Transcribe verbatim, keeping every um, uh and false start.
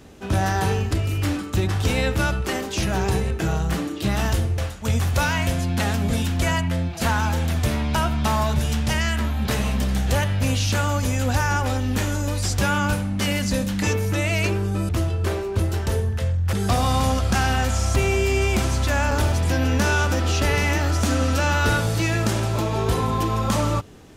To give up and try again. We fight and we get tired of all the ending. Let me show you how a new start is a good thing. All I see is just another chance to love you. Oh.